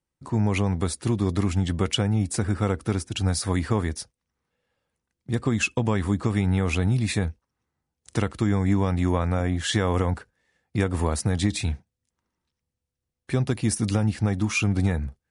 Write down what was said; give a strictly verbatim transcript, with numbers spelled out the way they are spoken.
może on bez trudu odróżnić beczenie i cechy charakterystyczne swoich owiec. Jako iż obaj wujkowie nie ożenili się, traktują Yuan Yuana i Xiaorong jak własne dzieci. Piątek jest dla nich najdłuższym dniem,